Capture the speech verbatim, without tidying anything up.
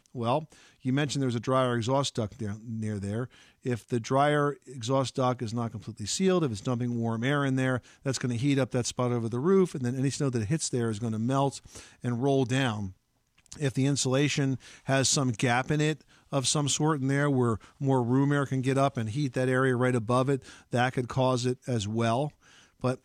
Well, you mentioned there's a dryer exhaust duct there, near there. If the dryer exhaust duct is not completely sealed, if it's dumping warm air in there, that's going to heat up that spot over the roof, and then any snow that hits there is going to melt and roll down. If the insulation has some gap in it of some sort in there where more room air can get up and heat that area right above it, that could cause it as well. But